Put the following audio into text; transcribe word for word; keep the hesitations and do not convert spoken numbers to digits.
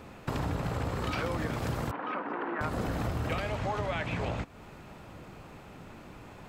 Iowa unit. Dino four to actual.